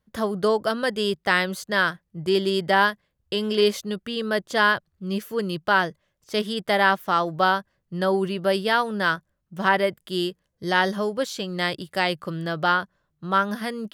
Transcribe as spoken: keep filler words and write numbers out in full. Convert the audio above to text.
ꯊꯧꯗꯣꯛ ꯑꯃꯗꯤ ꯇꯥꯏꯝꯁꯅ ꯗꯤꯜꯂꯤꯗ ꯏꯪꯂꯤꯁ ꯅꯨꯄꯤꯃꯆꯥ ꯅꯤꯐꯨꯅꯤꯄꯥꯜ, ꯆꯍꯤ ꯇꯔꯥ ꯐꯥꯎꯕ ꯅꯧꯔꯤꯕ ꯌꯥꯎꯅ ꯚꯥꯔꯠꯀꯤ ꯂꯥꯜꯍꯧꯕꯁꯤꯡꯅ ꯏꯀꯥꯏ ꯈꯨꯝꯅꯕ ꯃꯥꯡꯍꯟ